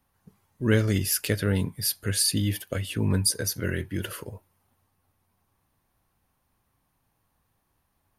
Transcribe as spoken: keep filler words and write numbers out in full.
Rayleigh scattering is perceived by humans as very beautiful.